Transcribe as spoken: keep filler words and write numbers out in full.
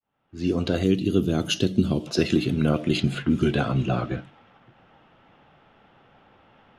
Sie unterhält ihre Werkstätten hauptsächlich im nördlichen Flügel der Anlage.